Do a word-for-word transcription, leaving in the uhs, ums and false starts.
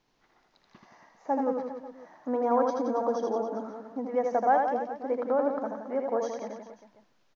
Салют, у меня очень много животных. Две собаки, три кролика, две кошки.